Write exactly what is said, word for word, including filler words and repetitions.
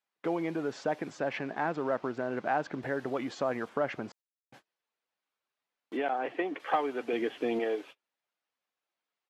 going into the second session as a representative as compared to what you saw in your freshman season? Yeah, I think probably the biggest thing is